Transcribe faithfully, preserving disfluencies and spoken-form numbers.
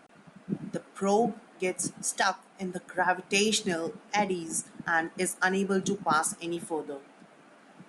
The probe gets stuck in the gravitational eddies and is unable to pass any further.